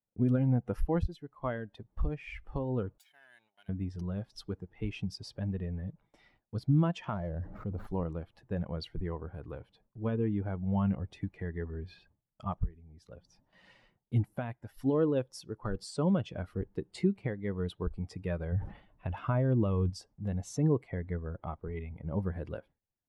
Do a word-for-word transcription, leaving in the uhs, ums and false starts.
we learn that the forces required to push, pull, or turn one of these lifts with the patient suspended in it was much higher for the floor lift than it was for the overhead lift, whether you have one or two caregivers operating these lifts. In fact, the floor lifts required so much effort that two caregivers working together had higher loads than a single caregiver operating an overhead lift.